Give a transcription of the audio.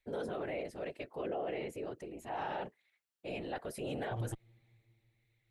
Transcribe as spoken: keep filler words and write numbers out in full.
sobre, sobre qué colores iba a utilizar en la cocina, pues